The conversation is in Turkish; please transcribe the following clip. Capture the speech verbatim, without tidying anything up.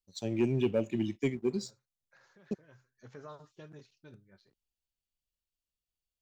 Sen gelince belki birlikte gideriz. Efes Antikent'e hiç gitmedim gerçekten.